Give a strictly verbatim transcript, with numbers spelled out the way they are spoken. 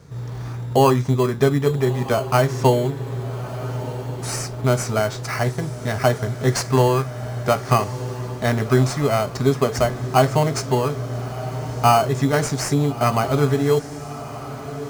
or you can go to w w w dot iphone not slash hyphen yeah hyphen explorer dot com, and it brings you uh, to this website, iPhone Explorer. Uh, if you guys have seen uh, my other video